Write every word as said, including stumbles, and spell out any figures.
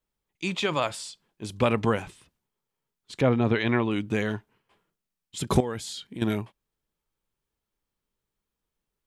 Each of us is but a breath. It's got another interlude there. It's the chorus, you know.